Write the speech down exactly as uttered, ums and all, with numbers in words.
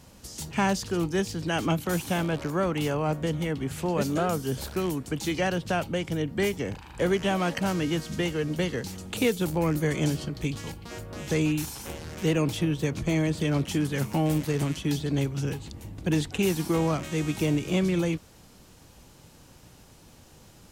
High school, this is not my first time at the rodeo. I've been here before and loved this school, but you got to stop making it bigger. Every time I come, it gets bigger and bigger. Kids are born very innocent people. They they don't choose their parents, they don't choose their homes, they don't choose their neighborhoods. But as kids grow up, they begin to emulate